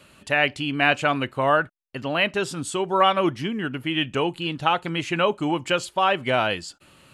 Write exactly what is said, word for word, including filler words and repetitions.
Tag team match on the card, Atlantis and Soberano Junior defeated Doki and Takamichinoku with just five guys.